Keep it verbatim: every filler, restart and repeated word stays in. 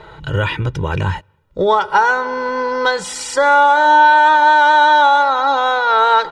रहमत वाला है।